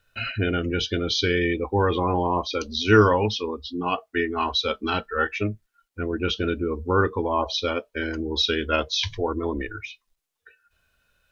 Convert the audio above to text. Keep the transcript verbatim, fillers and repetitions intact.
and I'm just going to say the horizontal offset zero, so it's not being offset in that direction, and we're just going to do a vertical offset, and we'll say that's four millimeters.